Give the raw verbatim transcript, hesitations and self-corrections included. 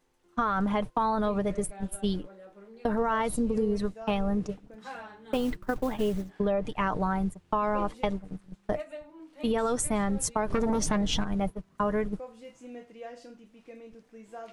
Tom had fallen over the distant sea. The horizon blues were pale and dim. Faint purple hazes blurred the outlines of far-off headlands and cliffs. The yellow sand sparkled in the sunshine as if powdered with...